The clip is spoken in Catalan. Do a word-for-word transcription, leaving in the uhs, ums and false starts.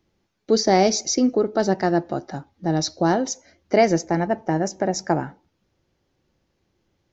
Posseeix cinc urpes a cada pota, de les quals tres estan adaptades per excavar.